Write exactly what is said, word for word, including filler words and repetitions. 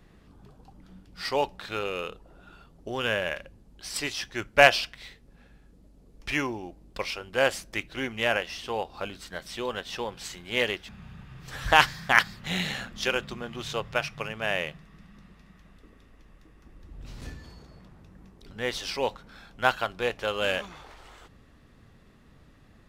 Shok, une si që ky peshk piu përshëndes të i krym njere që so halucinacionet, shohem si njeri që... Qëre tu mendu se o peshk për një mej. Ne që shok, na kanë bete edhe...